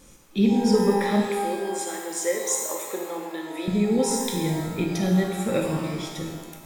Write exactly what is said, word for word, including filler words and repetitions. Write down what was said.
Ebenso bekannt wurden seine selbst aufgenommenen Videos, die er im Internet veröffentlichte.